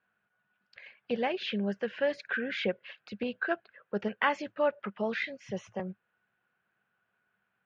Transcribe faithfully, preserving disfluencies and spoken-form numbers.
Elation was the first cruise ship to be equipped with an Azipod propulsion system.